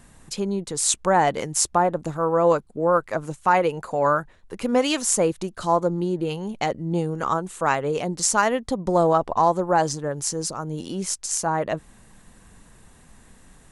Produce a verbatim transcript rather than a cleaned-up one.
continued to spread in spite of the heroic work of the Fighting Corps, the Committee of Safety called a meeting at noon on Friday and decided to blow up all the residences on the east side of